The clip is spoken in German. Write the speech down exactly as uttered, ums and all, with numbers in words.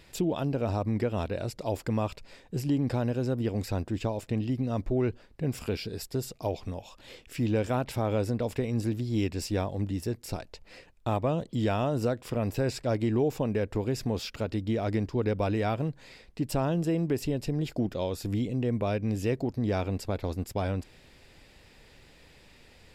Zu andere haben gerade erst aufgemacht. Es liegen keine Reservierungshandtücher auf den Liegen am Pool, denn frisch ist es auch noch. Viele Radfahrer sind auf der Insel wie jedes Jahr um diese Zeit. Aber ja, sagt Francesc Aguiló von der Tourismusstrategieagentur der Balearen, die Zahlen sehen bisher ziemlich gut aus, wie in den beiden sehr guten Jahren zweitausendzweiundzwanzig